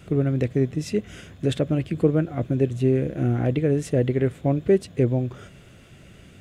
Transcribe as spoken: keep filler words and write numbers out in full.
করবেন আমি দেখে দিতেছি। জাস্ট আপনারা কী করবেন, আপনাদের যে আইডি কার্ড আছে সেই আইডি কার্ডের ফ্রন্ট পেজ এবং